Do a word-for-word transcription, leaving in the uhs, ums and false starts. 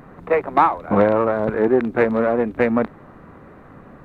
take them out. Well, uh, it didn't pay much. I didn't pay much.